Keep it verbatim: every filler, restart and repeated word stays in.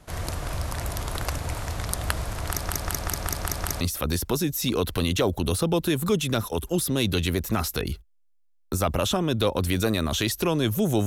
Państwa dyspozycji od poniedziałku do soboty w godzinach od ósmej do dziewiętnastej. Zapraszamy do odwiedzenia naszej strony w w w